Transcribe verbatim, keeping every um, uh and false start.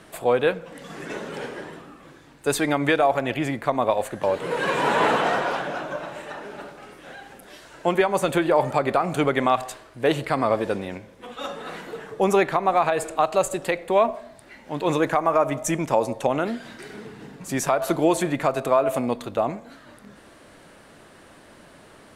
Freude. Deswegen haben wir da auch eine riesige Kamera aufgebaut. Und wir haben uns natürlich auch ein paar Gedanken darüber gemacht, welche Kamera wir da nehmen. Unsere Kamera heißt Atlas Detektor und unsere Kamera wiegt siebentausend Tonnen. Sie ist halb so groß wie die Kathedrale von Notre Dame.